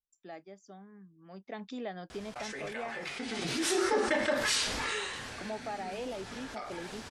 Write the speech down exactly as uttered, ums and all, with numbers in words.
playas son muy tranquilas, no tiene tanto oleaje como para él, hay brisa que le dice.